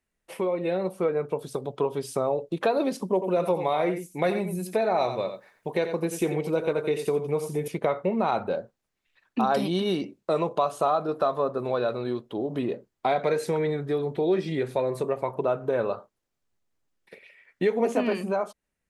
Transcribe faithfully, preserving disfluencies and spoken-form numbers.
Fui olhando, fui olhando profissão por profissão, e cada vez que eu procurava mais, mais me desesperava, porque acontecia muito daquela questão de não se identificar com nada. Entendo. Aí, ano passado, eu tava dando uma olhada no YouTube, aí apareceu uma menina de odontologia falando sobre a faculdade dela. E eu comecei a Hum, pesquisar